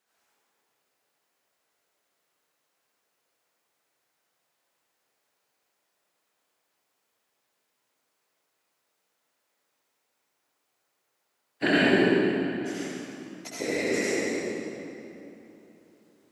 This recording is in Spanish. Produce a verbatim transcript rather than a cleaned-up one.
Sí, sí, sí.